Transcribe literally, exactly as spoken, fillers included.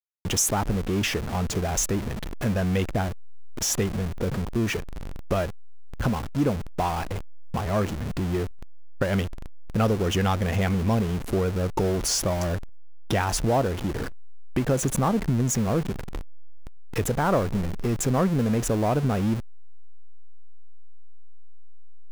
just slap a negation onto that statement and then make that statement the conclusion. But come on, you don't buy my argument, do you? Right? I mean, in other words, you're not going to hand me money for the Gold Star gas water heater because it's not a convincing argument. It's a bad argument. It's an argument that makes a lot of naive